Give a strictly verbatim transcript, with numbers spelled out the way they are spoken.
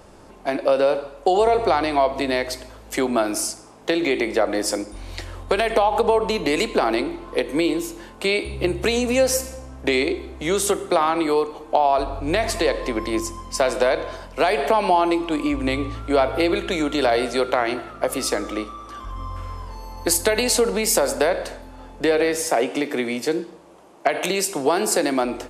and other overall planning of the next few months till GATE examination. When I talk about the daily planning, it means कि in previous day you should plan your all next day activities such that right from morning to evening you are able to utilize your time efficiently. Study should be such that there is cyclic revision at least once in a month.